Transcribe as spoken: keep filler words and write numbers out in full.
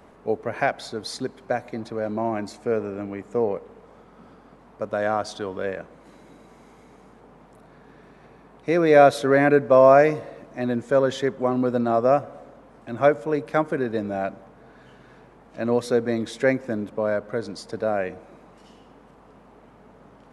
or perhaps have slipped back into our minds further than we thought, but they are still there. Here we are surrounded by and in fellowship one with another, and hopefully comforted in that, and also being strengthened by our presence today.